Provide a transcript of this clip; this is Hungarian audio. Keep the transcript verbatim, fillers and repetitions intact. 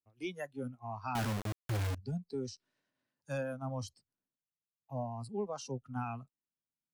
a lényeg jön, a három döntős. Na most az olvasóknál